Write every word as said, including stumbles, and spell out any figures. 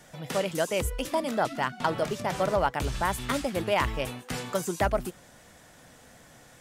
Los mejores lotes están en Docta, Autopista Córdoba Carlos Paz, antes del peaje. Consulta por fin.